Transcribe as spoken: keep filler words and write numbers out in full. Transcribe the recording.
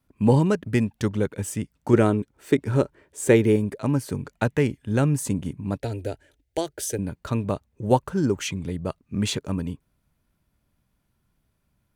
ꯃꯨꯍꯝꯃꯗ ꯕꯤꯟ ꯇꯨꯒꯂꯛ ꯑꯁꯤ ꯀꯨꯔꯥꯟ, ꯐꯤꯛꯍ, ꯁꯩꯔꯦꯡ ꯑꯃꯁꯨꯡ ꯑꯇꯩ ꯂꯝꯁꯤꯡꯒꯤ ꯃꯇꯥꯡꯗ ꯄꯥꯛ ꯁꯟꯅ ꯈꯪꯕ ꯋꯥꯈꯜ ꯂꯧꯁꯤꯡ ꯂꯩꯕ ꯃꯤꯁꯛ ꯑꯃꯅꯤ꯫